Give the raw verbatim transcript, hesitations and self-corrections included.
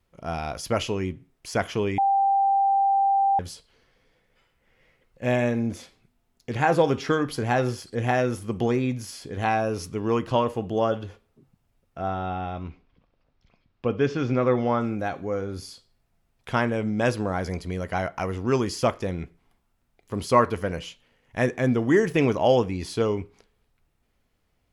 uh, especially sexually. And it has all the tropes. It has it has the blades. It has the really colorful blood. Um, but this is another one that was kind of mesmerizing to me. Like I, I was really sucked in from start to finish. And and the weird thing with all of these, so